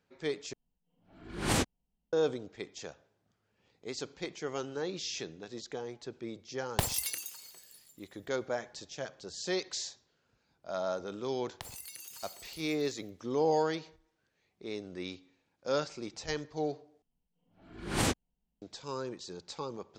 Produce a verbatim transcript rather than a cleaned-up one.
picture, serving picture. It's a picture of a nation that is going to be judged. You could go back to chapter six. Uh, the Lord appears in glory in the earthly temple. In time, it's in a time of